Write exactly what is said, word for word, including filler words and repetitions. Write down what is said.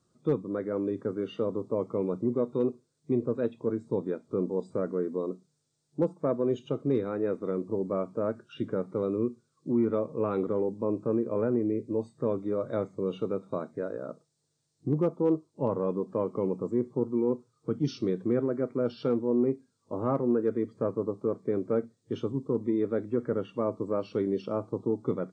több megemlékezésre adott alkalmat nyugaton, mint az egykori szovjet tömbországaiban. Moszkvában is csak néhány ezren próbálták, sikertelenül, újra lángra lobbantani a lenini nosztalgia elszenesedett fáklyáját. Nyugaton arra adott alkalmat az évforduló, hogy ismét mérleget lehessen vonni, a háromnegyed évszázada történtek és az utóbbi évek gyökeres változásain is átható következmények.